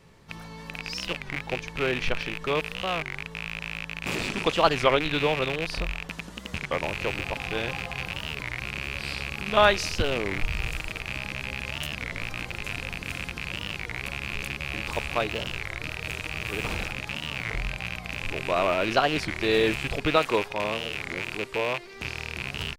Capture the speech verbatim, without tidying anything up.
Surtout quand tu peux aller chercher le coffre. Et surtout quand il y aura des araignées dedans, j'annonce. Ah non, un cœur bleu parfait. Nice. Ultra pride. Bon bah voilà, les araignées c'était... Je me suis trompé d'un coffre hein, je ne pourrais pas.